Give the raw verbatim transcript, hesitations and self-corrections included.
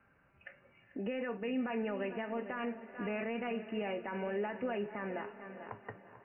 Gero behin baino gehiagotan berreraikia eta moldatua izan da.